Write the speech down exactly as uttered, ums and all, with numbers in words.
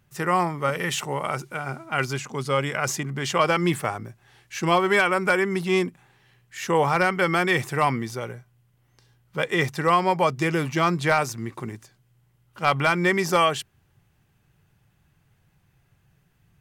احترام و عشق و ارزش گذاری اصیل بشه آدم میفهمه. شما ببین الان دارین میگین شوهرم به من احترام میذاره و احترام رو با دل و جان جذب میکنید. قبلا نمیذاشت.